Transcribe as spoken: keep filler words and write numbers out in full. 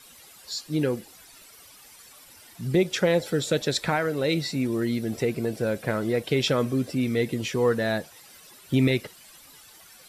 you know, big transfers such as Kyron Lacy were even taken into account. You had Kayshon Boutte making sure that he make